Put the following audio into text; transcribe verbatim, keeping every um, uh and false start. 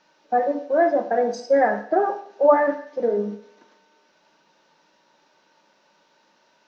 Pel·lícules apareix Gerald True o Al True.